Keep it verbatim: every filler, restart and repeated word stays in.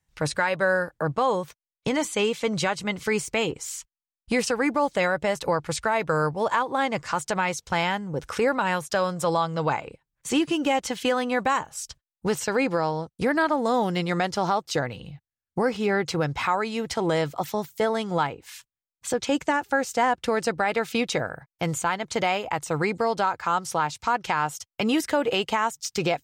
prescriber, or both in a safe and judgment-free space. Your Cerebral therapist or prescriber will outline a customized plan with clear milestones along the way, so you can get to feeling your best. With Cerebral, you're not alone in your mental health journey. We're here to empower you to live a fulfilling life. So take that first step towards a brighter future and sign up today at Cerebral.com slash podcast and use code ACAST to get